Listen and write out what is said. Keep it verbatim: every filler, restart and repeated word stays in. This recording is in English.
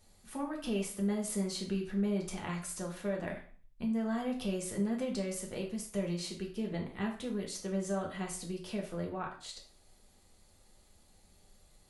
former case, the medicine should be permitted to act still further. In the latter case, another dose of APIS thirty should be given, after which the result has to be carefully watched.